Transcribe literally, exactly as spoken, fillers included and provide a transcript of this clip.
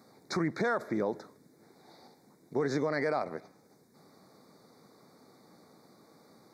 to repair a field, what is he going to get out of it?